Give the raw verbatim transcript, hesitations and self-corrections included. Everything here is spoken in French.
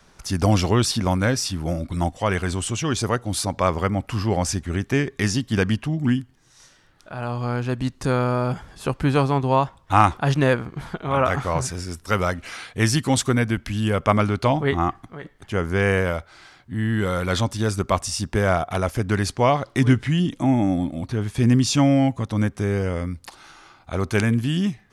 C'est dangereux s'il en est, si on en croit les réseaux sociaux. Et c'est vrai qu'on ne se sent pas vraiment toujours en sécurité. Ezik, il habite où, lui ? Alors, euh, j'habite euh, sur plusieurs endroits, ah. à Genève. Voilà. Ah, d'accord, c'est, c'est très vague. Ezik, on se connaît depuis euh, pas mal de temps. Oui, hein. oui. Tu avais euh, eu euh, la gentillesse de participer à, à la Fête de l'Espoir. Et oui. depuis, on, on t'avait fait une émission quand on était euh, à l'Hôtel Envy.